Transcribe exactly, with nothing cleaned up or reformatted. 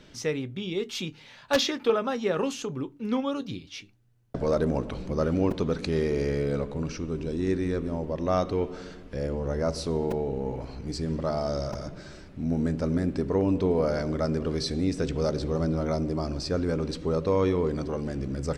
Serie B e C, ha scelto la maglia rossoblu numero dieci. Può dare molto, può dare molto perché l'ho conosciuto già ieri, abbiamo parlato, è un ragazzo, mi sembra mentalmente pronto, è un grande professionista, ci può dare sicuramente una grande mano sia a livello di spogliatoio e naturalmente in mezzo al